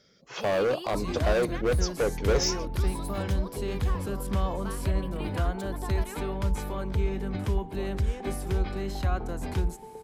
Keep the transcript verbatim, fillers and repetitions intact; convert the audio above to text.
Fall am Dreieck Würzburg West. Trink mal einen Tee, setz mal uns hin und dann erzählst du uns von jedem Problem. Ist wirklich hart, das Künstler.